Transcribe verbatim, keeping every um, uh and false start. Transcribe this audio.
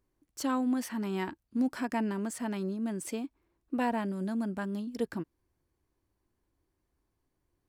चाउ मोसानाया मुखा गान्ना मोसानायनि मोनसे बारा नुनो मोनबाङै रोखोम।